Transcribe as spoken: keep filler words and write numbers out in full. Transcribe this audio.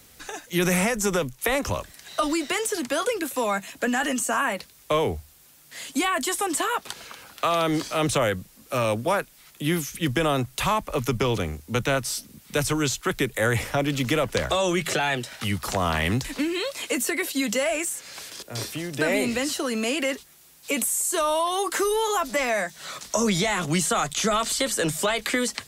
You're the heads of the fan club. Oh, we've been to the building before, but not inside. Oh. Yeah, just on top. Um, I'm sorry. Uh, what? You've you've been on top of the building, but that's that's a restricted area. How did you get up there? Oh, we climbed. You climbed? Mm-hmm. It took a few days. A few days? But we eventually made it. It's so cool up there. Oh, yeah. We saw dropships and flight crews